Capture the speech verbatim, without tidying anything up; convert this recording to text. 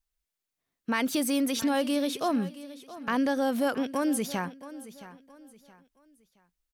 Manche sehen sich neugierig um, andere wirken unsicher.